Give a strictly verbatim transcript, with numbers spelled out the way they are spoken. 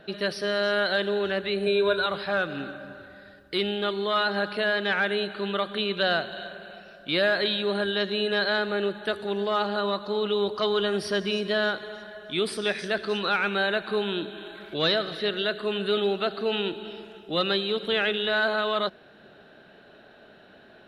تساءلون به والأرحام إن الله كان عليكم رقيبا يا أيها الذين آمنوا اتقوا الله وقولوا قولا سديدا يصلح لكم أعمالكم ويغفر لكم ذنوبكم ومن يطع الله ورسوله